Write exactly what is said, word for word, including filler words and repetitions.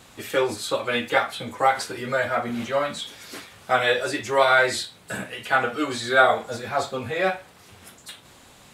It fills sort of any gaps and cracks that you may have in your joints, and it, as it dries, it kind of oozes out, as it has done here.